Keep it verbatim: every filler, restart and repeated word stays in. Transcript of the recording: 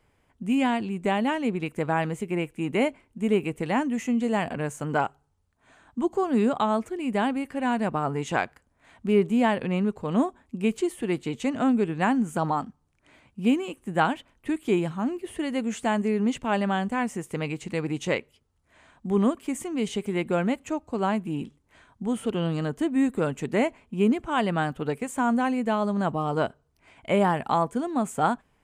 Diğer liderlerle birlikte vermesi gerektiği de dile getirilen düşünceler arasında. Bu konuyu altı lider bir karara bağlayacak. Bir diğer önemli konu geçiş süreci için öngörülen zaman. Yeni iktidar Türkiye'yi hangi sürede güçlendirilmiş parlamenter sisteme geçirebilecek? Bunu kesin bir şekilde görmek çok kolay değil. Bu sorunun yanıtı büyük ölçüde yeni parlamentodaki sandalye dağılımına bağlı. Eğer altılı masa